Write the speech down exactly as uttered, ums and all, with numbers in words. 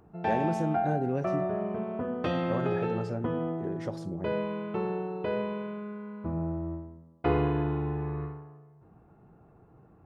يعني مثلا انا دلوقتي لو انا بحب مثلا شخص معين،